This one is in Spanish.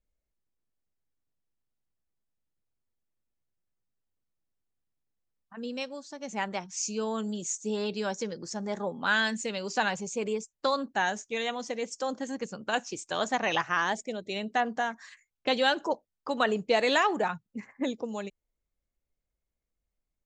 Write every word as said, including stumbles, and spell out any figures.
A mí me gusta que sean de acción, misterio, a veces me gustan de romance, me gustan a veces series tontas, yo le llamo series tontas, esas que son todas chistosas, relajadas, que no tienen tanta, que ayudan co- como a limpiar el aura, el como